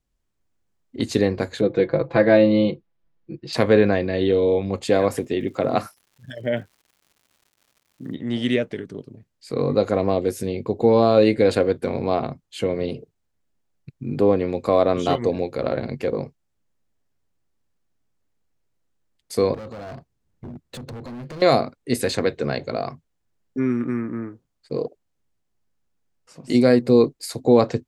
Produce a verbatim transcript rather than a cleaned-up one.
一蓮托生というか、互いに喋れない内容を持ち合わせているから。に握り合ってるってことね。そう、だからまあ別に、ここはいくら喋ってもまあ、正味、どうにも変わらんなと思うからあれなんけど。そう、だから、ちょっと他の人には一切喋ってないから。うんうんうん。そう。意外とそこは徹